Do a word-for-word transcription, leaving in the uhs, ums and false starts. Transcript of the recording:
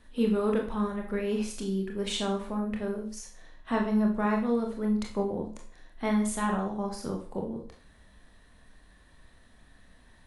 He rode upon a grey steed with shell-formed hooves, having a bridle of linked gold, and a saddle also of gold.